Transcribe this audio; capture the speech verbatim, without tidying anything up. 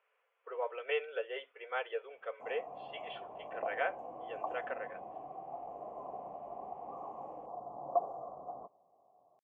Probablement la llei primària d'un cambrer sigui sortir carregat i entrar carregat.